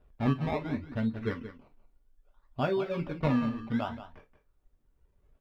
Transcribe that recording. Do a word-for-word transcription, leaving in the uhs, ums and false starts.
and Molly can drink. I will enter from tonight.